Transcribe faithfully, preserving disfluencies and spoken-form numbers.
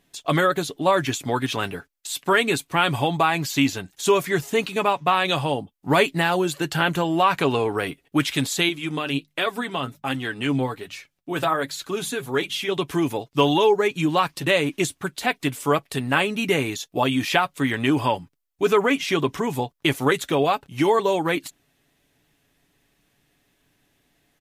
America's largest mortgage lender. Spring is prime home buying season, so if you're thinking about buying a home, right now is the time to lock a low rate, which can save you money every month on your new mortgage. With our exclusive Rate Shield approval, the low rate you lock today is protected for up to ninety days while you shop for your new home. With a Rate Shield approval, if rates go up, your low rate